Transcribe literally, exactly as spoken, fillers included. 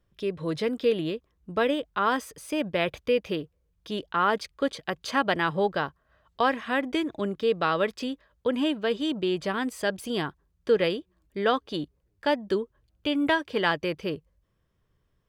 के भोजन के लिए बड़े आस से बैठते थे, कि आज कुछ अच्छा बना होगा, और हर दिन उनके बावर्ची उन्हें वही बेजान सब्ज़ियाँ, तुरई, लौकी, कद्दू, टिंडा खिलाते थे।